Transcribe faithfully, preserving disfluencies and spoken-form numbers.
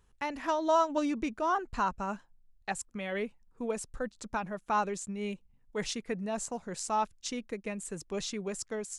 "And how long will you be gone, Papa?" asked Mary, who was perched upon her father's knee, where she could nestle her soft cheek against his bushy whiskers.